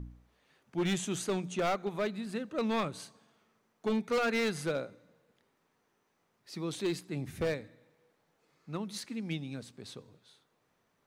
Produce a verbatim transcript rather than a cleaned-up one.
Por isso, São Tiago vai dizer para nós, com clareza, se vocês têm fé, não discriminem as pessoas.